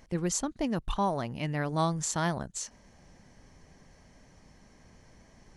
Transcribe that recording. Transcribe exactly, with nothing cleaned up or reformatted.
There was something appalling in their long silence.